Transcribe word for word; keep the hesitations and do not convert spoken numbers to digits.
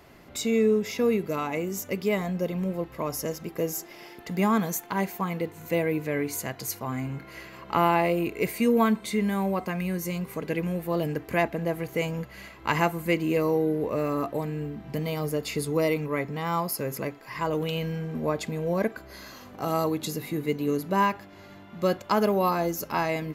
to show you guys again the removal process, because to be honest, I find it very very satisfying. I if you want to know what I'm using for the removal and the prep and everything, I have a video uh, on the nails that she's wearing right now, so it's like Halloween watch me work, uh, which is a few videos back. But otherwise I am